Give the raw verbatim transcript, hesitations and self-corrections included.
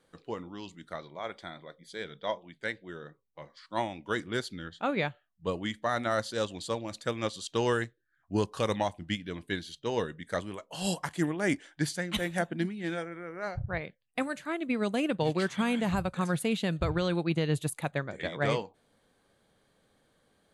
important rules, because a lot of times, like you said, adults, we think we're a strong, great listeners. Oh, yeah. But we find ourselves when someone's telling us a story, we'll cut them off and beat them and finish the story because we're like, oh, I can relate. This same thing happened to me. And da, da, da, da. Right. And we're trying to be relatable. We're trying to have a conversation, but really what we did is just cut their mojo, right? Go.